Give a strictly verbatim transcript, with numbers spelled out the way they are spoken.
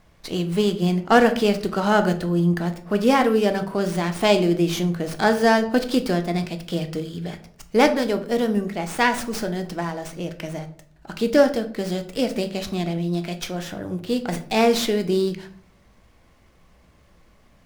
Év végén arra kértük a hallgatóinkat, hogy járuljanak hozzá fejlődésünkhöz azzal, hogy kitöltenek egy kérdőívet. Legnagyobb örömünkre százhuszonöt válasz érkezett. A kitöltők között értékes nyereményeket sorsolunk ki, az első díj